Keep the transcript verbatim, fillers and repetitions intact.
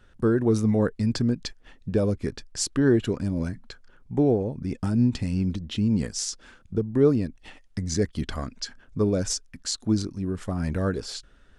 Bird was the more intimate, delicate, spiritual intellect. Bull, the untamed genius, the brilliant executant, the less exquisitely refined artist.